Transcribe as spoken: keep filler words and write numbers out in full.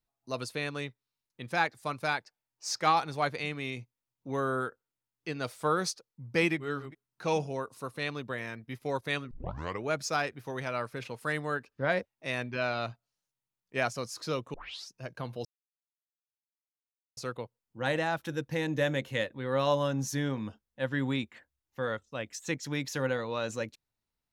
love his family. In fact, fun fact, Scott and his wife Amy were in the first beta group cohort for Family Brand before Family wrote a website, before we had our official framework. Right. And uh, yeah, so it's so cool that come full circle. Right after the pandemic hit, we were all on Zoom every week for like six weeks or whatever it was. Like